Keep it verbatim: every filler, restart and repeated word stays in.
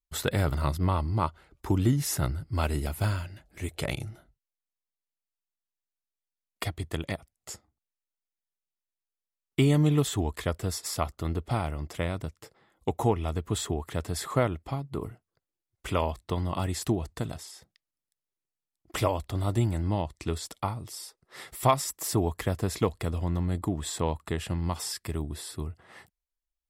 måste även hans mamma, polisen Maria Wern, rycka in. Kapitel ett. Emil och Sokrates satt under päronträdet och kollade på Sokrates sköldpaddor, Platon och Aristoteles. Platon hade ingen matlust alls, fast Sokrates lockade honom med godsaker som maskrosor,